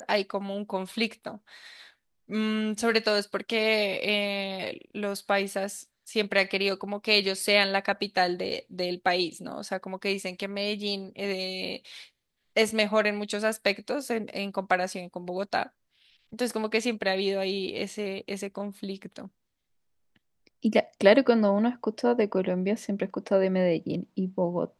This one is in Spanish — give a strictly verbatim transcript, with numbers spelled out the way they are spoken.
hay como un conflicto. Mm, sobre todo es porque eh, los paisas siempre han querido como que ellos sean la capital de, del país, ¿no? O sea, como que dicen que Medellín eh, es mejor en muchos aspectos en, en comparación con Bogotá. Entonces, como que siempre ha habido ahí ese, ese conflicto. Y cla- claro, cuando uno escucha de Colombia, siempre escucha de Medellín y Bogotá.